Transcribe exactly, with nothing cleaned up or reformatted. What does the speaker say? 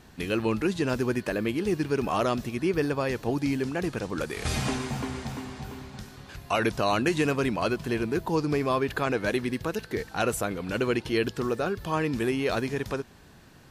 நிகழ்வொன்று ஜனாதிபதி தலைமையில் எதிர்வரும் ஆறாம் தேதி வெள்ளவாய பகுதியிலும் நடைபெறவுள்ளது. அடுத்த ஆண்டு ஜனவரி மாதத்திலிருந்து கோதுமை மாவிற்கான வரி விதிப்பதற்கு அரசாங்கம் நடவடிக்கை எடுத்துள்ளதால் பாலின் விலையை அதிகரிப்பது